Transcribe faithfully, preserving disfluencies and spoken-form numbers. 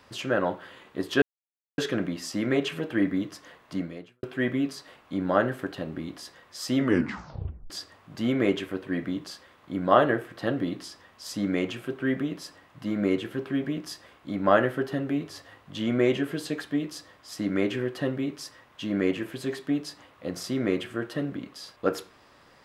instrumental is just, just going to be C major for three beats, D major for three beats, E minor for ten beats, C major, D major for three beats, E minor for ten beats, C major for three beats, D major for three beats, E minor for ten beats, G major for six beats, C major for ten beats, G major for six beats, and C major for ten beats. Let's